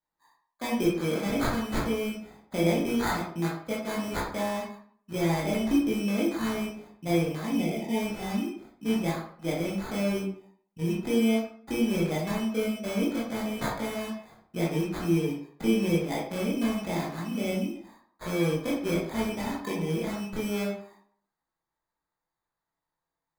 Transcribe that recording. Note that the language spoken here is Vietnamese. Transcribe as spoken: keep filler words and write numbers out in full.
Đang điều trị ở Swansea, thầy đã đi sạch mặt cho Canister và đem chiếc đinh mới thay đầy mái nể hơi ngắn đi giặt và đem xây. Buổi trưa, khi người đã mang đem tới cho Canister và buổi chiều, khi người đã tới mang trà ấm đến, rồi tất việc thay đáp cho bữa ăn trưa.